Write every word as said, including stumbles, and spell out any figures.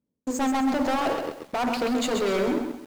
Bu zamanda da ben piyano çalıyorum.